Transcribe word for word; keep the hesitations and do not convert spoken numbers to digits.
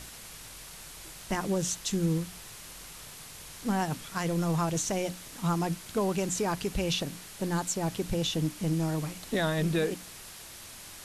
that was to, uh, I don't know how to say it, um, go against the occupation, the Nazi occupation in Norway. Yeah, and uh,